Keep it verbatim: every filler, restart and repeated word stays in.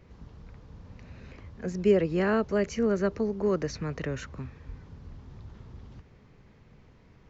сбер я оплатила за полгода смотрешку